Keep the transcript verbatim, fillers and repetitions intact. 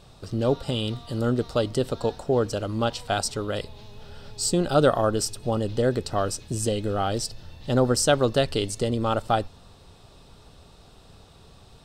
with no pain and learned to play difficult chords at a much faster rate. Soon other artists wanted their guitars Zagerized, and over several decades Denny modified